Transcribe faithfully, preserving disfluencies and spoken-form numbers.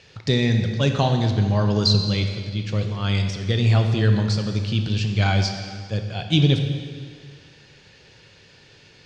In. The play calling has been marvelous of late for the Detroit Lions. They're getting healthier among some of the key position guys that uh, even if